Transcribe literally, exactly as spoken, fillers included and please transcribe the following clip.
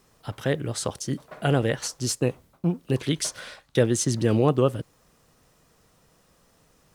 après leur sortie. À l'inverse, Disney ou Netflix, qui investissent bien moins, doivent